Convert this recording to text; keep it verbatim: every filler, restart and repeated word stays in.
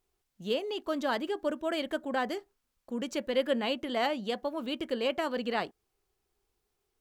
ஏன் நீ கொஞ்சம் அதிக பொறுப்போட இருக்கக் கூடாது? குடிச்ச பிறகு நைட்டுல எப்பவும் வீட்டுக்கு லேட்டா வருகிறாய்.